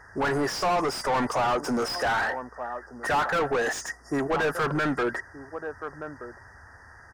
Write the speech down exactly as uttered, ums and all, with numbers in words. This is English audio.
When he saw the storm clouds in the sky, Jocko wished he would have remembered